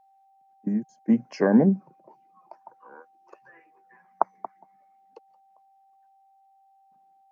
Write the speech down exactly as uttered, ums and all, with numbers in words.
Do you speak German?